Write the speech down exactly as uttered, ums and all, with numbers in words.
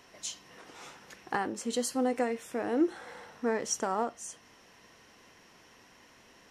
Um, so you just want to go from where it starts